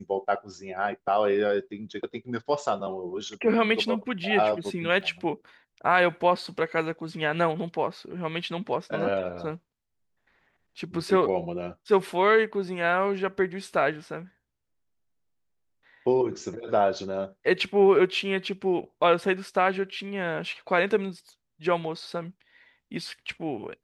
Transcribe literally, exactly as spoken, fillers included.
voltar a cozinhar e tal. Aí eu- tem dia que eu tenho que me forçar. Não, hoje eu Que eu não realmente vou não podia, cozinhar, tipo eu vou assim, não é cozinhar. tipo, ah, eu posso ir pra casa cozinhar. Não, não posso. Eu realmente não posso, não dá tempo, É, sabe? Tipo, não se tem eu, como, né? se eu for cozinhar, eu já perdi o estágio, sabe? Putz, é verdade, né? É tipo, eu tinha, tipo, ó, eu saí do estágio, eu tinha acho que quarenta minutos de almoço, sabe? Isso, tipo,